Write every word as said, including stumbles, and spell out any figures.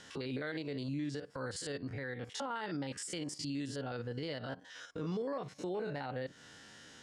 where you're only going to use it for a certain period of time, it makes sense to use it over there. But the more I've thought about it,